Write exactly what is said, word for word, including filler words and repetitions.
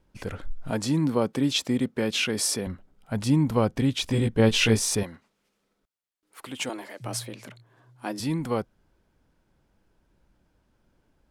один, два, три, четыре, пять, шесть, семь. один, два, три, четыре, пять, шесть, семь. Включенный хай-пас фильтр. один, два,